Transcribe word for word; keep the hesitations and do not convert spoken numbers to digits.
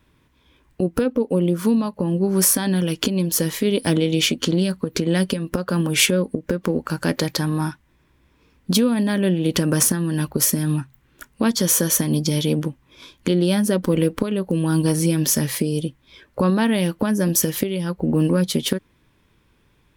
Upepo ulivuma kwa nguvu sana, lakini msafiri alilishikilia koti lake mpaka mwisho upepo ukakata tamaa. Jua nalo lilitabasamu na kusema, "Wacha sasa nijaribu." Lilianza polepole kumwangazia msafiri. Kwa mara ya kwanza msafiri hakugundua chochote.